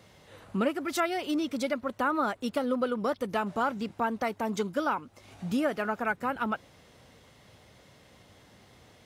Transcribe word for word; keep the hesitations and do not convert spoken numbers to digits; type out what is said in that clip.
Mereka percaya ini kejadian pertama ikan lumba-lumba terdampar di pantai Tanjung Gelam. Dia dan rakan-rakan amat